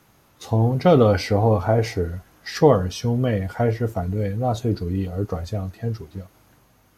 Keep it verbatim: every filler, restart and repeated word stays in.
从这的时候开始，朔尔兄妹开始反对纳粹主义而转向天主教。